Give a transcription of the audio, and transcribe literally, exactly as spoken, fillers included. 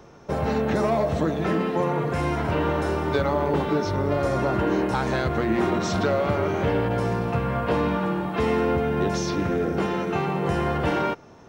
Can offer you more than all this love I, I have for you, star. It's here.